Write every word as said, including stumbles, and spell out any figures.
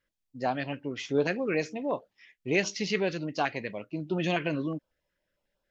যে আমি এখন একটু শুয়ে থাকবো, রেস্ট নিবো। রেস্ট হিসেবে হচ্ছে তুমি চা খেতে পারো। কিন্তু তুমি যখন একটা নতুন